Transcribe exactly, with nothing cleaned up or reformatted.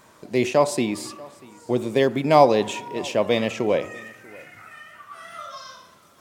they shall cease. Whether there be knowledge, it shall vanish away.